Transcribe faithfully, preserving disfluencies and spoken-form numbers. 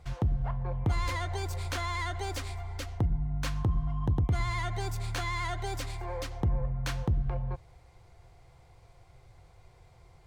Bad bitch, bad bitch. Bad bitch, bad bitch.